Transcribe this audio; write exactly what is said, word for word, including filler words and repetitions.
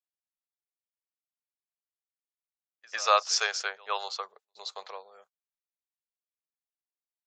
Exato, sim, sim. Ele não, só, não se controla. É.